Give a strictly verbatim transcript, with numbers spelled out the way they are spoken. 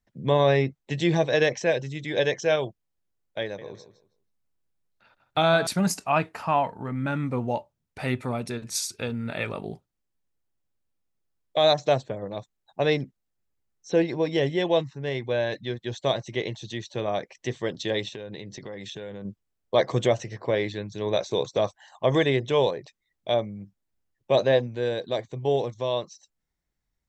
My, did you have Edexcel? Did you do Edexcel A levels? Uh, to be honest, I can't remember what paper I did in A level. Oh, that's that's fair enough. I mean, so y- well, yeah, year one for me, where you're you're starting to get introduced to like differentiation, integration, and like quadratic equations and all that sort of stuff. I really enjoyed. Um, but then the like the more advanced